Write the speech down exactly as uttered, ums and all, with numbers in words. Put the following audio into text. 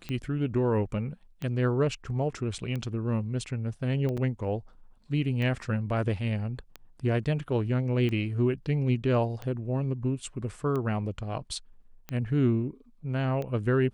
He threw the door open, and there rushed tumultuously into the room Mister Nathaniel Winkle, leading after him by the hand the identical young lady who at Dingley Dell had worn the boots with a fur round the tops, and who, now a very